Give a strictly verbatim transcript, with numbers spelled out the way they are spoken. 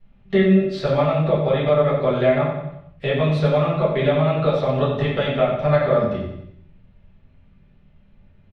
ସେମାନଙ୍କ ପରିବାରର କଲ୍ୟାଣ ଏବଂ ସେମାନଙ୍କ ପିଲାମାନଙ୍କ ସମୃଦ୍ଧି ପାଇଁ ପ୍ରାର୍ଥନା କରନ୍ତି।